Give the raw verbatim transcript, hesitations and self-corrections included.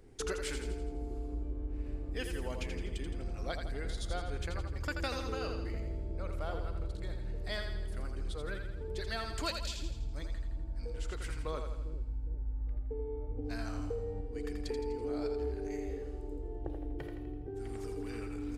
description. If you're watching YouTube, remember to like the video, subscribe to the channel, and click that little bell to be notified when I post again. And if you want to do so already, check me out on Twitch. Link in the description below. Now we continue our journey through the wilderness.